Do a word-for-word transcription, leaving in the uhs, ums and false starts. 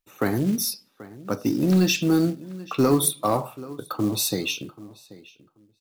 friends, but the Englishman closed off the conversation.